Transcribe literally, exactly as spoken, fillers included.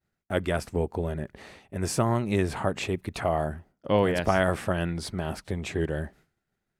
a guest vocal in it. And the song is Heart Shaped Guitar. Oh, yes. It's by our friends Masked Intruder.